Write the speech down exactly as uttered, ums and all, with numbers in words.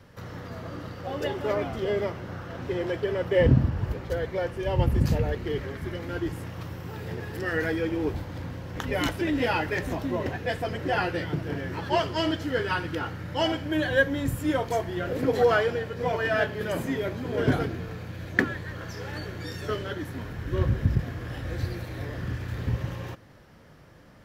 Down here, you know. Okay, make you not dead. You try glad to have a sister like you. You sit down like this. Murder your youth. You can't see the car there, bro. That's the car there. How much you really on the car? How much minutes let me see your coffee? You know why? You don't even know where you are, you know. See your know that. Sit down like this, man. Go.